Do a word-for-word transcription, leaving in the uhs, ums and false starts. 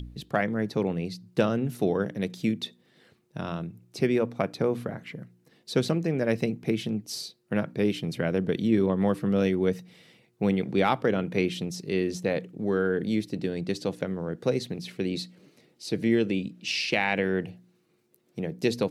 his primary total knee, done for an acute um, tibial plateau fracture. So something that I think patients, or not patients rather, but you are more familiar with when you, we operate on patients is that we're used to doing distal femoral replacements for these severely shattered, you know, distal